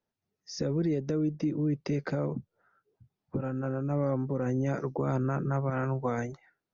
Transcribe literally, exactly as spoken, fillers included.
Zaburi ya Dawidi: Uwiteka burana n'abamburanya, rwana n'abandwanya.